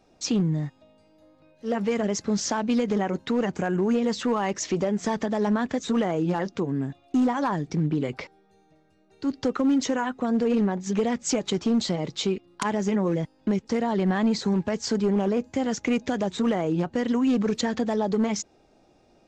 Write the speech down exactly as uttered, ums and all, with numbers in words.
Sin. La vera responsabile della rottura tra lui e la sua ex fidanzata dall'amata Zuley Altun, Hilal Altimbilek. Tutto comincerà quando Yilmaz, grazie a Çetin Çerçi, a Rasenol, metterà le mani su un pezzo di una lettera scritta da Zuley per lui e bruciata dalla domestica.